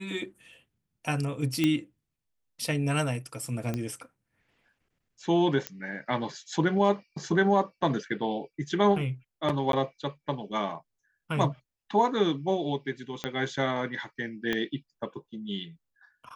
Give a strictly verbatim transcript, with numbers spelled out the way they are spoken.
あの、うち、社員にならないとか、そんな感じですか？そうですね。あの、それもあ、それもあったんですけど、一番、はい。あの、笑っちゃったのが、はい。まあ、とある某大手自動車会社に派遣で行ったときに、